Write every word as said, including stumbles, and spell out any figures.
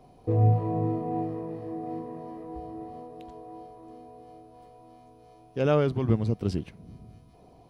Y a la vez volvemos a tresillo.